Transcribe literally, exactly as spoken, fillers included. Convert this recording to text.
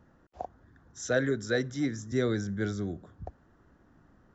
салют зайди в сделай сберзвук